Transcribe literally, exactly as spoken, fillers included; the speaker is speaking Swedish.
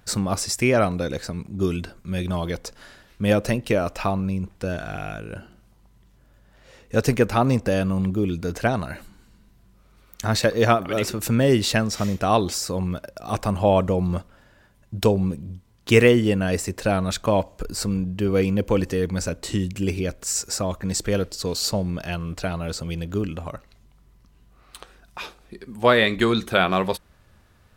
som assisterande liksom, guld med Gnaget. Men jag tänker att han inte är jag tänker att han inte är någon guldtränare. Han, han, alltså för mig känns han inte alls som att han har de, de grejerna i sitt tränarskap som du var inne på lite med så här tydlighetssaken i spelet, så som en tränare som vinner guld har. Vad är en guldtränare?